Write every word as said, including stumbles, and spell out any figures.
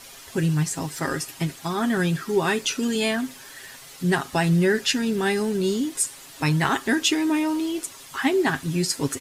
putting myself first and honoring who I truly am, not by nurturing my own needs, by not nurturing my own needs, I'm not useful to